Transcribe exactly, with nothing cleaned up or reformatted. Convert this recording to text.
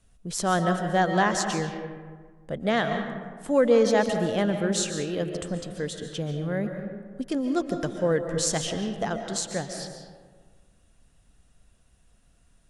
We saw enough of that last year. But now, four days after the anniversary of the twenty-first of January, we can look at the horrid procession without distress.